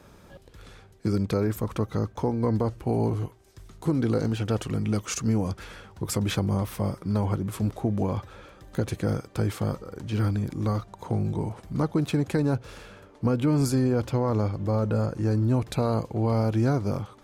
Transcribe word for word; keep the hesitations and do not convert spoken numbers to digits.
Hizo ni taarifa kutoka Kongo ambapo kundi la M ishirini na tatu linaendelea kushutumiwa kwa kusababisha maafa na uharibifu mkubwa katika taifa jirani la Kongo. Nako nchini Kenya, majonzi ya tawala baada ya nyota wa riadha